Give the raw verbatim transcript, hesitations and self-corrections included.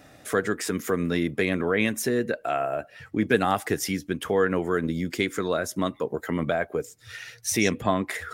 Fredrickson from the band Rancid. Uh, we've been off because he's been touring over in the U K for the last month, but we're coming back with C M Punk,